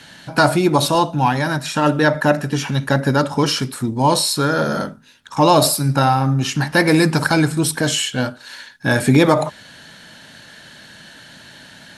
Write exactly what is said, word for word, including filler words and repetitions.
حتى في باصات معينة تشتغل بيها بكارت، تشحن الكارت ده تخش في الباص، آه، خلاص انت مش محتاج ان انت تخلي فلوس كاش آه، في جيبك.